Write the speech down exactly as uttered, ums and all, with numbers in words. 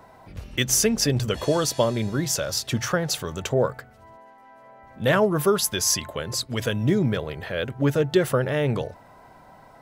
It sinks into the corresponding recess to transfer the torque. Now reverse this sequence with a new milling head with a different angle.